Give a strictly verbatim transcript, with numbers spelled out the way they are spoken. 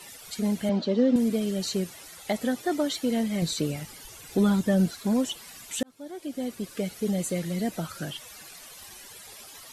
Çin'in pencere önünde iyileşip etrafta baş verən hər şeyə, qulaqdan tutmuş, uşaqlara qədər diqqətli nəzərlərə baxır.